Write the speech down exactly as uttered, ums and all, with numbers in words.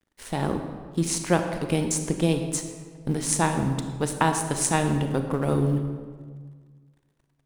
fell, he struck against the gate, and the sound was as the sound of a groan.